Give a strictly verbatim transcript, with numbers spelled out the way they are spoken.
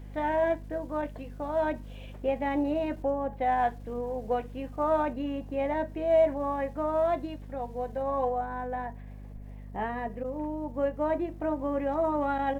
Тату гости ходь, деда не по тату гости ходить, деда первый годик прогодовала, а другой годик прогоревал.